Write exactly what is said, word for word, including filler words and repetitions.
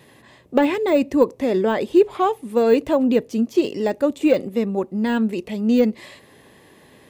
Bài hát này thuộc thể loại hip hop với thông điệp chính trị là câu chuyện về một nam vị thành niên